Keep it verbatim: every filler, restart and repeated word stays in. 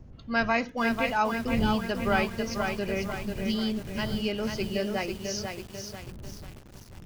My wife pointed out to me the brightness of the red, green, and yellow signal lights.